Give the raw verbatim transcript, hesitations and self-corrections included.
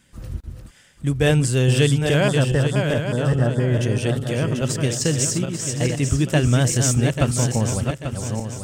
Lou Benz Jolicoeur, Jolicoeur, lorsque celle-ci a été brutalement assassinée par son conjoint.